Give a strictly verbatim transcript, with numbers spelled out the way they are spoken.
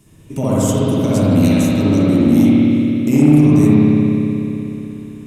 Poi sotto casa mia, sto guardando lì, entro dentro.